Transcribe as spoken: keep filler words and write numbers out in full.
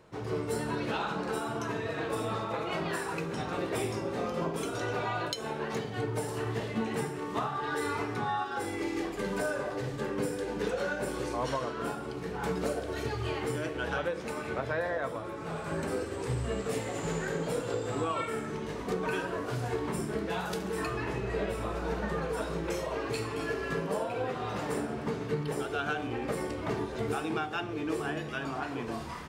Apa kan? Ada rasanya kayak apa? Wow. Nggak tahan. Kali makan minum air, kali makan minum.